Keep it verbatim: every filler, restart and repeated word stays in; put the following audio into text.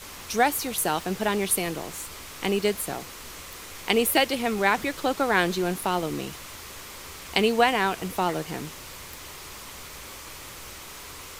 Dress yourself and put on your sandals." And he did so. And he said to him, "Wrap your cloak around you and follow me." And he went out and followed him.